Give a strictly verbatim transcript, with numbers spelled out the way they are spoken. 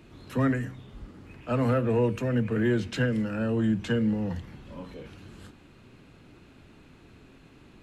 twenty. I don't have the whole twenty, but here's ten. I owe you ten more. Okay.